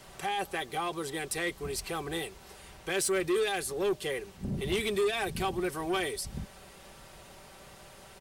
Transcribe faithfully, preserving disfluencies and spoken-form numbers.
path that gobbler's going to take when he's coming in. Best way to do that is to locate him. And you can do that a couple different ways.